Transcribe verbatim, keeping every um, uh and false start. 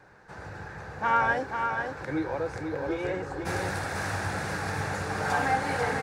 Hi. Hi. Can we order? Can we order? Yes. Yes.